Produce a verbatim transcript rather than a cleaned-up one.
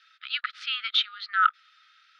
but you could see that she was not